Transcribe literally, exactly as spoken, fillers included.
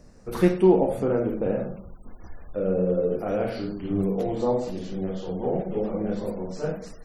Très tôt orphelin de père, euh, à l'âge de onze ans, si les souvenirs sont bons, donc en mille neuf cent trente-sept,